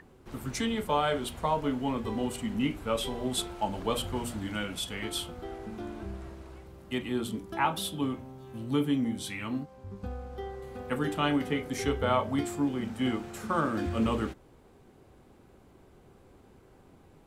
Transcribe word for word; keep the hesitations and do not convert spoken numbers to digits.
The Virginia five is probably one of the most unique vessels on the west coast of the United States. It is an absolute living museum. Every time we take the ship out, we truly do turn another